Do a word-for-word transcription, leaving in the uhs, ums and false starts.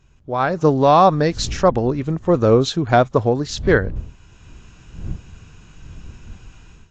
Why, the law makes trouble even for those who have the Holy Spirit.